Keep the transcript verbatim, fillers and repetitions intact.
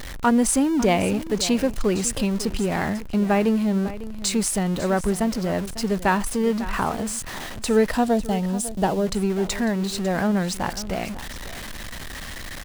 On the same day, the chief of police came to Pierre, inviting him to send a representative to the Faceted Palace to recover things that were to be returned to their owners that day.